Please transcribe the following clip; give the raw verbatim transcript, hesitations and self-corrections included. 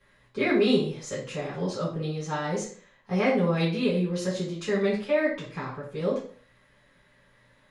"Dear me," said Travers, opening his eyes. "I had no idea you were such a determined character, Copperfield."